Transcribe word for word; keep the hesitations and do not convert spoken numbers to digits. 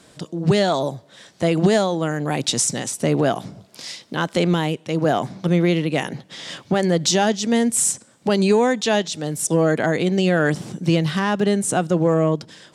will. They will learn righteousness. They will. Not they might, they will. Let me read it again. When the judgments, when your judgments, Lord, are in the earth, the inhabitants of the world